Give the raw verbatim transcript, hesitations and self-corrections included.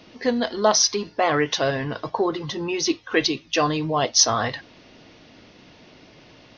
lusty baritone, according to music critic Johnny Whiteside.